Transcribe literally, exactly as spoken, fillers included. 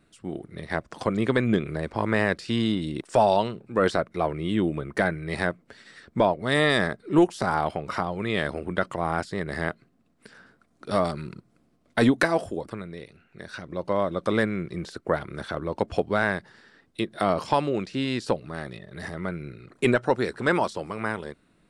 วูดนะครับคนนี้ก็เป็นหนึ่งในพ่อแม่ที่ฟ้องบริษัทเหล่านี้อยู่เหมือนกันนะครับบอกว่าลูกสาวของเขาเนี่ยของคุณดักลาสเนี่ยนะฮะอายุเก้าขวบเท่านั้นเองนะครับแล้วก็แล้วก็เล่น Instagram นะครับแล้วก็พบว่าข้อมูลที่ส่งมาเนี่ยนะฮะมัน inappropriate คือไม่เหมาะสมมากๆเลย